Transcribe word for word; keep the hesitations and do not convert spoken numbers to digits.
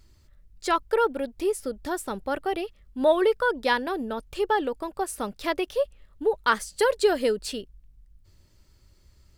ଚକ୍ରବୃଦ୍ଧି ସୁଧ ସମ୍ପର୍କରେ ମୌଳିକ ଜ୍ଞାନ ନଥିବା ଲୋକଙ୍କ ସଂଖ୍ୟା ଦେଖି ମୁଁ ଆଶ୍ଚର୍ଯ୍ୟ ହେଉଛି।